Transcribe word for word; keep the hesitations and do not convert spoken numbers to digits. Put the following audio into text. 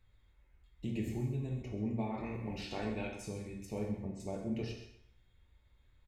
Die gefundenen Tonwaren und Steinwerkzeuge zeugen von zwei unterschiedlichen